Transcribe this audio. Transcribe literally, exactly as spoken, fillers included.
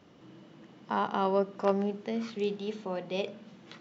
are our commuters ready for that